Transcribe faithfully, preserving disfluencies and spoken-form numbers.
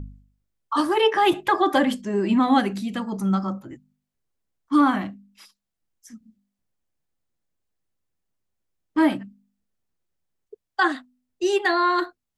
アフリカ行ったことある人、今まで聞いたことなかったです。はい。そう。はい。あ、いいな